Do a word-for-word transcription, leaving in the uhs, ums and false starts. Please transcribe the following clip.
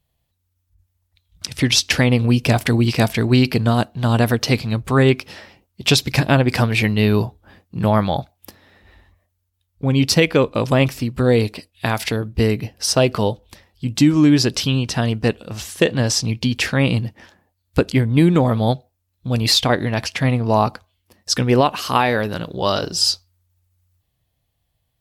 if you're just training week after week after week and not not ever taking a break, it just beca- kind of becomes your new normal. When you take a, a lengthy break after a big cycle, you do lose a teeny tiny bit of fitness and you detrain, but your new normal, when you start your next training block, is going to be a lot higher than it was.